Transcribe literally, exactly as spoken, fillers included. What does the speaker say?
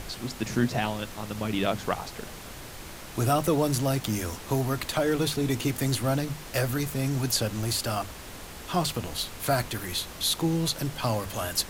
This was the true talent on the Mighty Ducks roster. Without the ones like you, who work tirelessly to keep things running, everything would suddenly stop. Hospitals, factories, schools, and power plants.